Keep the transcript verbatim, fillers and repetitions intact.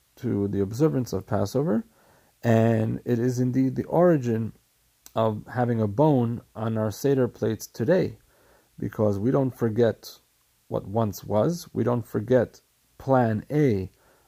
to the observance of Passover, and it is indeed the origin of having a bone on our Seder plates today, because we don't forget what once was. We don't forget plan A